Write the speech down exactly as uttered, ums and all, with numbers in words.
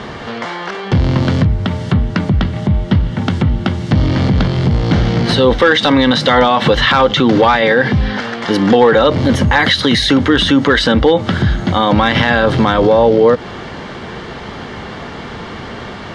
So first I'm going to start off with how to wire this board up. It's actually super super simple. Um, I have my wall wart